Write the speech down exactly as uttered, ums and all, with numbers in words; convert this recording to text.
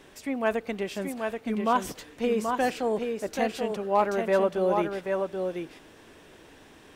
extreme weather conditions, extreme weather conditions you must pay you special must pay attention special to water attention availability. To water availability.